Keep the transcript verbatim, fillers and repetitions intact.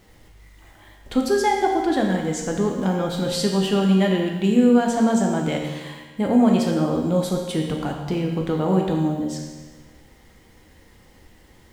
突然のことじゃないですか。どあのその失語症になる理由は様々で、で主にその脳卒中とかっていうことが多いと思うんです。